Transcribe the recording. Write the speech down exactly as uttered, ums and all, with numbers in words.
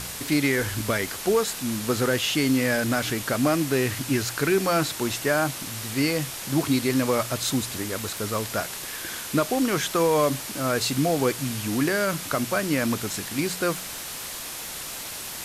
В эфире «Байкпост», возвращение нашей команды из Крыма спустя две, двухнедельного отсутствия, я бы сказал так. Напомню, что седьмого июля компания мотоциклистов